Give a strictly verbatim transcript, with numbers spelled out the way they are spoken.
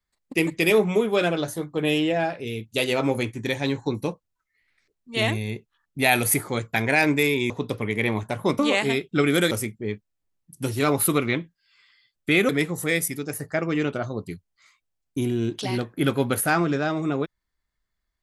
ten- tenemos muy buena relación con ella, eh, ya llevamos veintitrés años juntos, ¿Ya? eh, ya los hijos están grandes y juntos porque queremos estar juntos. ¿Ya? Eh, lo primero que así, eh, nos llevamos súper bien, pero lo que me dijo fue, si tú te haces cargo, yo no trabajo contigo. Y, l- y Claro. lo, y lo conversábamos y le dábamos una vuelta.